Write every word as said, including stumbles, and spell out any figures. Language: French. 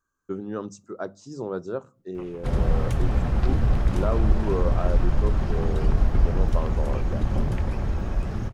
devenue un petit peu acquise, on va dire. Et, euh, et du coup, là où euh, à l'époque, euh, vraiment, enfin, genre, il y a